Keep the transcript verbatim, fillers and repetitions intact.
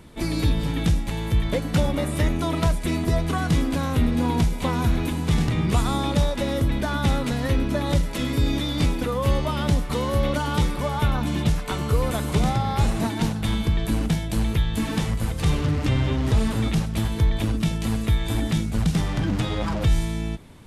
È come se tornassi indietro ad un anno fa, maledettamente ti ritrovo ancora qua, ancora qua.